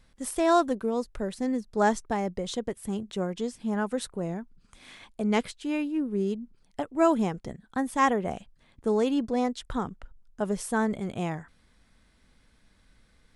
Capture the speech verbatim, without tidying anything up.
The sale of the girl's person is blessed by a bishop at Saint George's, Hanover Square. And next year you read, at Roehampton, on Saturday, the Lady Blanche Pump of a son and heir.